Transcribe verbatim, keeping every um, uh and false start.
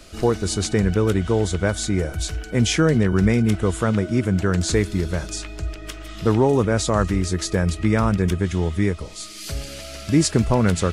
support the sustainability goals of F C Vs, ensuring they remain eco-friendly even during safety events. The role of S R Vs extends beyond individual vehicles. These components are